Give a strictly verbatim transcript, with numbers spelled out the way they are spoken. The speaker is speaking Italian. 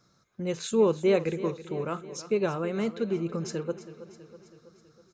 Nel suo "De agricultura" spiegava i metodi di conservazione.